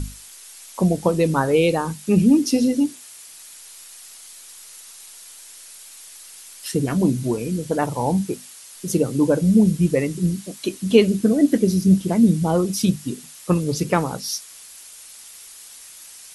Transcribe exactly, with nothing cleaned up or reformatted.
como con- de madera. Ujú, sí, sí, sí. Sería muy bueno, se la rompe. Sería un lugar muy diferente. Que, que definitivamente que se sintiera animado el sitio, con música más